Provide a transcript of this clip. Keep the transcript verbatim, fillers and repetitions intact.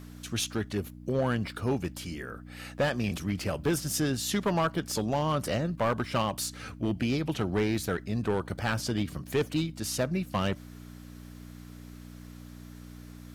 restrictive orange COVID tier. That means retail businesses, supermarkets, salons, and barbershops will be able to raise their indoor capacity from fifty to seventy-five